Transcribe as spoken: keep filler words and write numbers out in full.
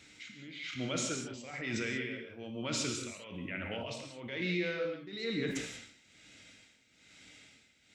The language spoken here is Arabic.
مش ممثل مسرحي زي هو ممثل استعراضي، يعني هو اصلا هو جاي من بيلي إليوت.